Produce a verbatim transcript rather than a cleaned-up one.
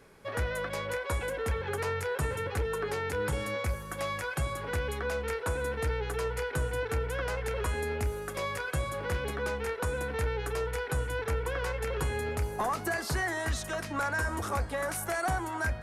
آتش عشقت منم، خاکسترم، نه